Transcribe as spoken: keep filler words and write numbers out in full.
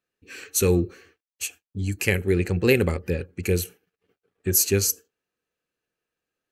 So you can't really complain about that because it's just